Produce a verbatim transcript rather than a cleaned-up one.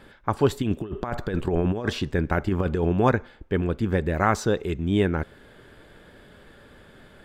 A fost inculpat pentru omor și tentativă de omor pe motive de rasă, etnie,